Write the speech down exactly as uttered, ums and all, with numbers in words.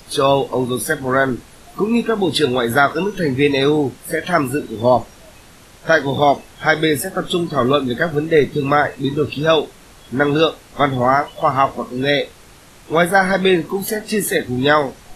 châu Âu ông Josep Borrell cũng như các bộ trưởng ngoại giao các nước thành viên e u sẽ tham dự cuộc họp. Tại cuộc họp, hai bên sẽ tập trung thảo luận về các vấn đề thương mại, biến đổi khí hậu, năng lượng, văn hóa, khoa học và công nghệ. Ngoài ra hai bên cũng sẽ chia sẻ cùng nhau